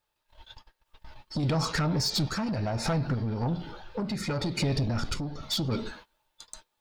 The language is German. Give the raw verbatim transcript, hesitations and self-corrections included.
Jedoch kam es zu keinerlei Feindberührung und die Flotte kehrte nach Truk zurück.